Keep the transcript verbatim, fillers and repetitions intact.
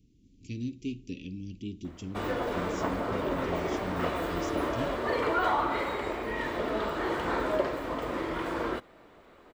Can I take the M R T to John Hopkins Singapore International Medical Centre?